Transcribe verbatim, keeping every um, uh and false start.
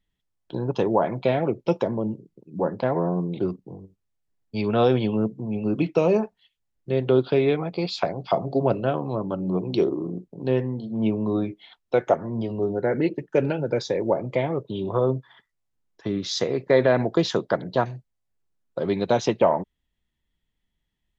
Nên có thể quảng cáo được tất cả mình, quảng cáo đó được nhiều nơi, nhiều người nhiều người biết tới á. Nên đôi khi á, mấy cái sản phẩm của mình đó mà mình vẫn giữ, nên nhiều người ta cạnh nhiều người người ta biết cái kênh đó, người ta sẽ quảng cáo được nhiều hơn, thì sẽ gây ra một cái sự cạnh tranh, tại vì người ta sẽ chọn